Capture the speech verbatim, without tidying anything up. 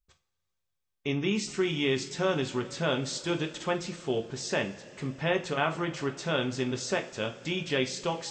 In these three years, Turner's return stood at twenty-four percent, compared to average returns in the sector. D J stocks